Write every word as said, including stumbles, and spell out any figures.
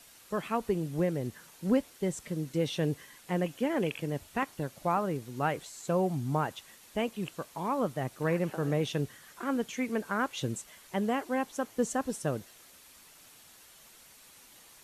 for helping women with this condition. And again, it can affect their quality of life so much. Thank you for all of that great information on the treatment options. And that wraps up this episode.